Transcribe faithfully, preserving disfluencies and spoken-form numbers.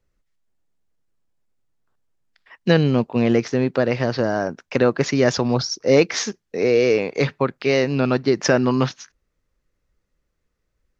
No, no, no, con el ex de mi pareja, o sea, creo que si ya somos ex, eh, es porque no nos, lle- o sea, no nos,